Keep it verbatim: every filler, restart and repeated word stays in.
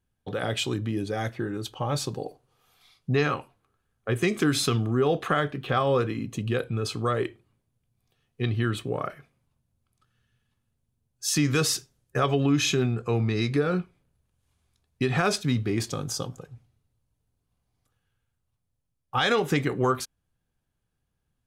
to actually be as accurate as possible. Now, I think there's some real practicality to getting this right, and here's why. See, this evolution omega, it has to be based on something. I don't think it works